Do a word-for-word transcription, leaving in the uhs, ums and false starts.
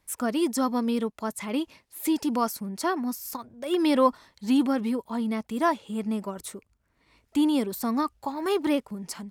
गरी जब मेरो पछाडि सिटी बस हुन्छ, म सधैँ मेरो रियरभ्यू ऐनातिर हेर्ने गर्छु। तिनीहरूसँग कमै ब्रेक हुन्छन्।